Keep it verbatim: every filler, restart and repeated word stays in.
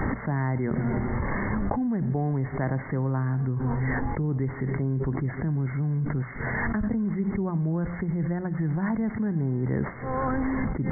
Sário, como é bom estar a seu lado. Todo esse tempo que estamos juntos, aprendi que o amor se revela de várias maneiras. Que